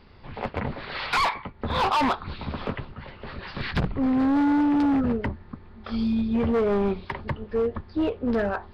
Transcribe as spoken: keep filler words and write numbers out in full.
Oh my. Mmm. Gile. Udah kira.